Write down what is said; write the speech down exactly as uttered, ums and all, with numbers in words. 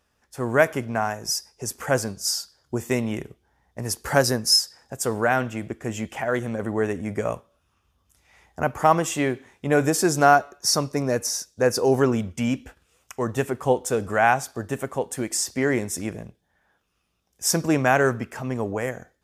to recognize His presence within you and His presence that's around you because you carry Him everywhere that you go. And I promise you, you know, this is not something that's that's overly deep or difficult to grasp or difficult to experience even. It's simply a matter of becoming aware.